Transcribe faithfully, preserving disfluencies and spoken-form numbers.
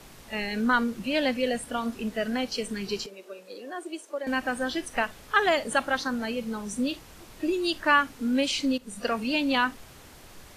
Mam wiele, wiele stron w internecie, znajdziecie mnie po imieniu, nazwisko Renata Zarzycka, ale zapraszam na jedną z nich, klinika myślnik zdrowienia